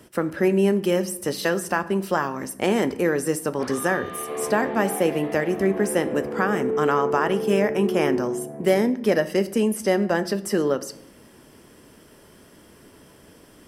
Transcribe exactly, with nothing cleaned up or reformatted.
From premium gifts to show-stopping flowers and irresistible desserts, start by saving thirty-three percent with Prime on all body care and candles. Then get a fifteen-stem bunch of tulips